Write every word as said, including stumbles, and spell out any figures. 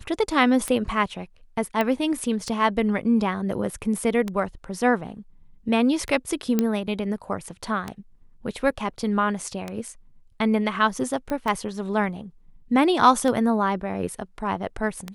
After the time of Saint Patrick, as everything seems to have been written down that was considered worth preserving, manuscripts accumulated in the course of time, which were kept in monasteries and in the houses of professors of learning, many also in the libraries of private persons.